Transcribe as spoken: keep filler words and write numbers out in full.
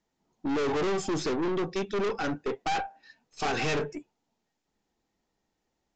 logró su segundo título ante Pat Flaherty.